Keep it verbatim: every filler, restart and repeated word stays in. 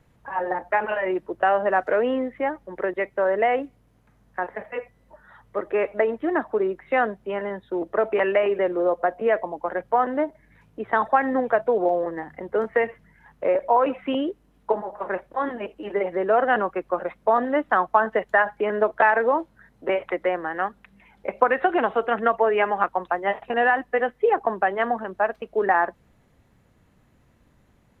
a la Cámara de Diputados de la provincia un proyecto de ley al respecto, porque veintiuna jurisdicciones tienen su propia ley de ludopatía como corresponde, y San Juan nunca tuvo una. Entonces, eh, hoy sí, como corresponde, y desde el órgano que corresponde, San Juan se está haciendo cargo de este tema, ¿no? Es por eso que nosotros no podíamos acompañar en general, pero sí acompañamos en particular